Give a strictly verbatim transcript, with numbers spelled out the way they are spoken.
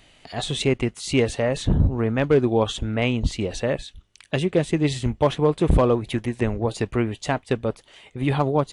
associated C S S. Remember, it was main C S S. As you can see, this is impossible to follow if you didn't watch the previous chapter, but if you have watched